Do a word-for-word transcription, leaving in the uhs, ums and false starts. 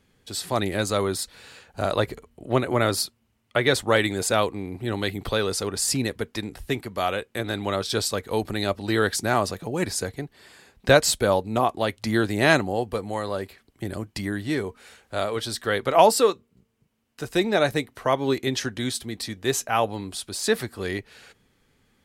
Just funny, as I was uh, like when when I was, I guess, writing this out and, you know, making playlists, I would have seen it but didn't think about it. And then when I was just like opening up lyrics now, I was like, oh, wait a second. That's spelled not like deer the animal, but more like, you know, dear you, uh, which is great. But also the thing that I think probably introduced me to this album specifically